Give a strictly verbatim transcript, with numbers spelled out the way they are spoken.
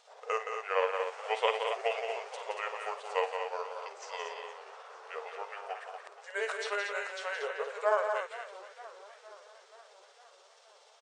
En ja, ja, ik was eigenlijk van plan om te gaan nemen voor het tafel, maar dat, uh, ja, dat wordt nu kort. Die negen twee negen twee, heb je daar een beetje?